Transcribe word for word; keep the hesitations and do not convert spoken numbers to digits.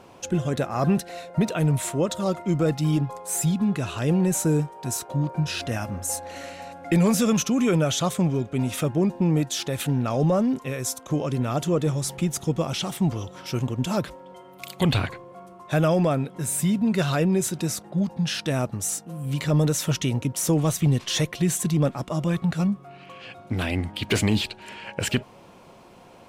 Ich spiele heute Abend mit einem Vortrag über die sieben Geheimnisse des guten Sterbens. In unserem Studio in Aschaffenburg bin ich verbunden mit Steffen Naumann. Er ist Koordinator der Hospizgruppe Aschaffenburg. Schönen guten Tag. Guten Tag. Herr Naumann, sieben Geheimnisse des guten Sterbens. Wie kann man das verstehen? Gibt es sowas wie eine Checkliste, die man abarbeiten kann? Nein, gibt es nicht. Es gibt